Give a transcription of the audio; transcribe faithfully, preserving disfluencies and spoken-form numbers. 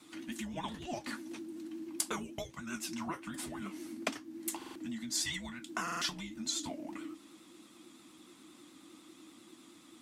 If you want to look, I will open its directory for you, and you can see what it actually installed.